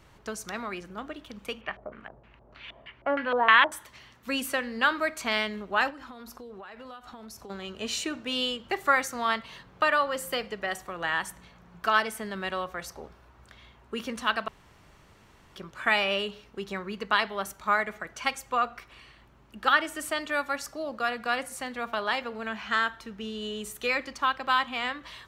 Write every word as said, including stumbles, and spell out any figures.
those memories. Nobody can take that from them. And the last reason, number ten, why we homeschool, why we love homeschooling, it should be the first one, but always save the best for last. God is in the middle of our school. We can talk about, we can pray, we can read the Bible as part of our textbook. God is the center of our school. God, God is the center of our life, and we don't have to be scared to talk about him.